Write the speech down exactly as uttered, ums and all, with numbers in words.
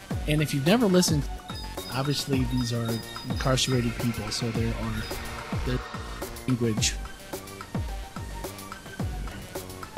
And if you've never listened, obviously these are incarcerated people, so there are their language.